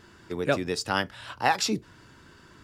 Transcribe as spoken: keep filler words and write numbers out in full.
with yep. you this time. I actually